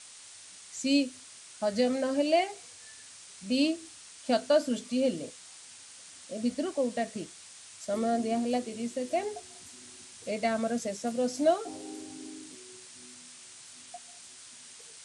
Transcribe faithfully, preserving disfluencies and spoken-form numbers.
सी हजम नहेले, डी क्षत सृष्टि हेले। ए भितर कोटा ठीक? समय दिहला तीस सेकेंड। एटा हमर शेष प्रश्न।